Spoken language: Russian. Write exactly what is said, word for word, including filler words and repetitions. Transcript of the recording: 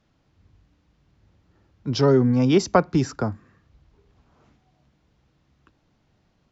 джой у меня есть подписка